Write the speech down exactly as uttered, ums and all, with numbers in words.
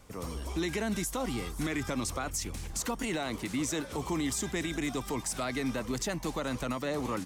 Le grandi storie meritano spazio. Scoprila anche diesel o con il super ibrido Volkswagen da duecentoquarantanove euro al